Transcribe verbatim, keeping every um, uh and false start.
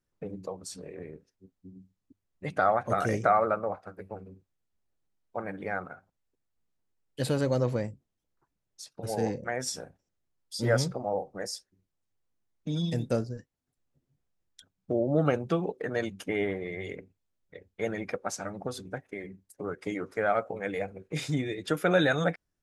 Entonces, estaba Ok. bastante, estaba hablando bastante con, con Eliana, ¿Eso hace cuándo fue? así como dos Hace... meses, sí, hace Ujú. como dos meses. Y Entonces, hubo un momento en el que, en el que pasaron cositas que, que yo quedaba con Eliana. Y de hecho fue la Eliana la